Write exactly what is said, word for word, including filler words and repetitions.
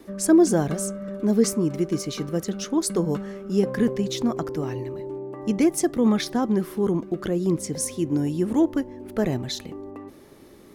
саме зараз, навесні дві тисячі двадцять шостого, є критично актуальними. Йдеться про масштабний форум українців Східної Європи в Перемишлі.